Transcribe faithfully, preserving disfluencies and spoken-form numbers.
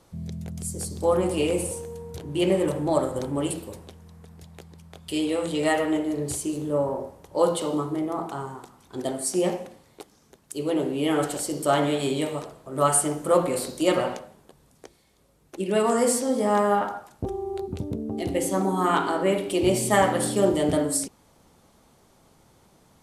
Se supone que es, viene de los moros, de los moriscos, que ellos llegaron en el siglo ocho más o menos a Andalucía y bueno, vivieron ochocientos años y ellos lo hacen propio, su tierra. Y luego de eso ya empezamos a, a ver que en esa región de Andalucía